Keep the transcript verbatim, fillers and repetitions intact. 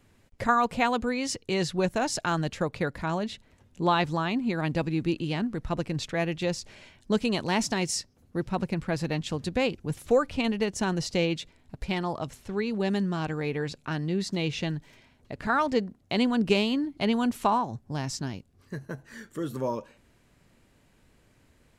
Carl Calabrese is with us on the Trocaire College live line here on W B E N, Republican strategist, looking at last night's Republican presidential debate with four candidates on the stage, a panel of three women moderators on News Nation. Uh, Carl, did anyone gain, anyone fall last night? First of all,